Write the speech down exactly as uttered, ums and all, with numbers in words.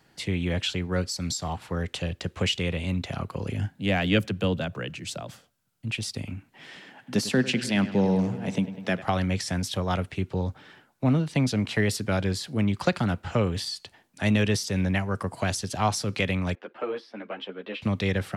to you actually wrote some software to to push data into Algolia. Yeah, you have to build that bridge yourself. Interesting. The search example, I think that probably makes sense to a lot of people. One of the things I'm curious about is when you click on a post, I noticed in the network request, it's also getting like the posts and a bunch of additional data from